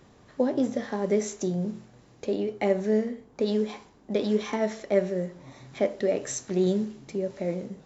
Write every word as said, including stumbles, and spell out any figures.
what is the hardest thing that you ever that you ha~ that you have ever had to explain to your parent